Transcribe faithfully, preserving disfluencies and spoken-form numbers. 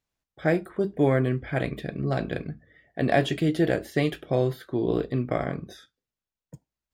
Pike was born in Paddington, London, and educated at Saint Paul's School in Barnes.